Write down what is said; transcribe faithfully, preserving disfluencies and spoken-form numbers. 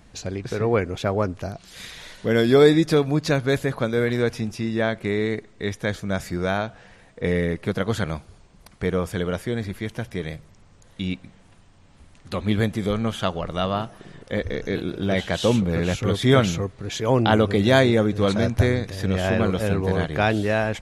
salir, pero sí. Bueno, se aguanta. Bueno, yo he dicho muchas veces cuando he venido a Chinchilla que esta es una ciudad eh, que otra cosa no, pero celebraciones y fiestas tiene. Y dos mil veintidós nos aguardaba eh, eh, la hecatombe, Sor- la explosión, sorpresión, a lo que ya hay habitualmente se nos suman el, los centenarios. El volcán ya